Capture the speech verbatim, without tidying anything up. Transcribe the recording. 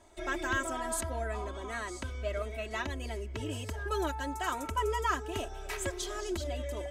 Pataasan ang score ang labanan, pero ang kailangan nilang ipilit, mga kantang panlalaki. Sa challenge na ito,